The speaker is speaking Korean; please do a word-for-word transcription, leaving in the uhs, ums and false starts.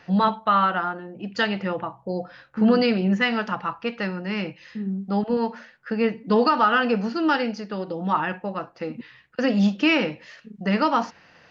엄마 아빠라는 입장이 되어봤고 음, 부모님 인생을 다 봤기 때문에 음, 너무 그게 너가 말하는 게 무슨 말인지도 너무 알 것 같아. 그래서 이게 내가 봤을